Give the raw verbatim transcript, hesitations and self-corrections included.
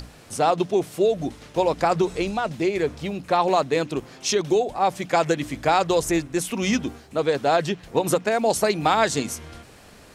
por fogo colocado em madeira, que um carro lá dentro chegou a ficar danificado, ou a ser destruído, na verdade. Vamos até mostrar imagens